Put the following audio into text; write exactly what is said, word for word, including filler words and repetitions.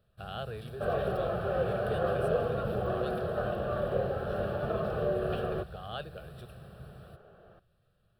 ആ റെയിൽവേ കാല് കഴിച്ചു.